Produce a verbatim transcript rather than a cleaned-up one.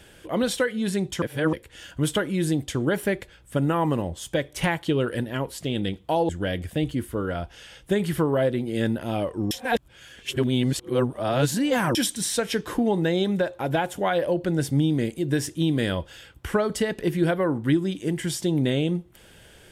I'm going to start using terrific. I'm going to start using terrific, phenomenal, spectacular, and outstanding. All Reg. Thank you for uh, thank you for writing in. Uh, just such a cool name that uh, that's why I opened this meme this email. Pro tip: if you have a really interesting name,